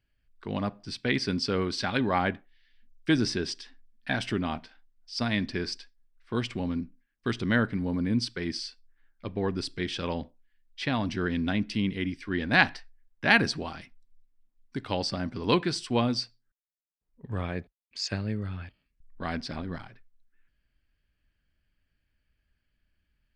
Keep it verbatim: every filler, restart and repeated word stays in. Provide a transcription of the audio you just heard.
going up to space. And so Sally Ride, physicist, astronaut, scientist, first woman, first American woman in space aboard the Space Shuttle Challenger in nineteen eighty-three. And that, that is why the call sign for the Locusts was Ride, Sally Ride. Ride, Sally Ride.